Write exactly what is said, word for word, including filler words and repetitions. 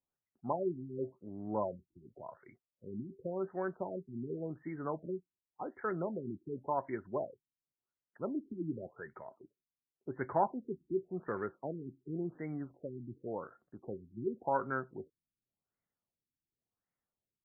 My wife loves cold coffee. And when my parents were in town for the middle of the season opening, I turned them on to cold coffee as well. Let me tell you about Crate Coffee. It's a coffee subscription service unlike anything you've tried before because they partner with